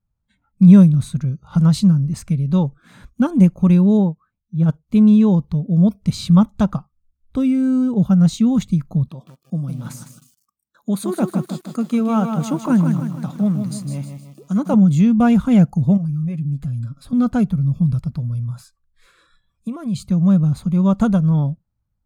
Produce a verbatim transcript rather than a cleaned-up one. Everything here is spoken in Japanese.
匂いのする話なんですけれど、なんでこれをやってみようと思ってしまったかというお話をしていこうと思います。おそらくきっかけは図書館にあった本ですね。あなたもじゅうばい早く本が読めるみたいな、そんなタイトルの本だったと思います。今にして思えばそれはただの